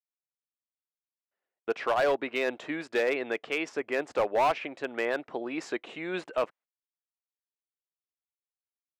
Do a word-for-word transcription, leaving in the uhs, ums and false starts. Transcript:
The trial began Tuesday in the case against a Washington man police accused of